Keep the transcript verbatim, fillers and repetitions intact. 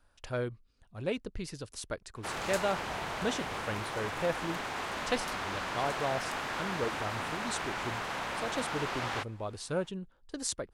At home, I laid the pieces of the spectacles together, measured the frames very carefully, tested the left eyeglass, and wrote down a full description, such as would have been given by the surgeon to the spectacle.